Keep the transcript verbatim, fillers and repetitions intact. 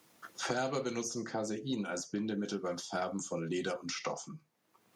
Färber benutzen Casein als Bindemittel beim Färben von Leder und Stoffen.